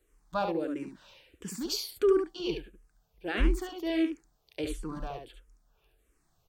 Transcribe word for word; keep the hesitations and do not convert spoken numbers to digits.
varoniem. Tas viss tur ir. Rainis redzēja, es to redzu.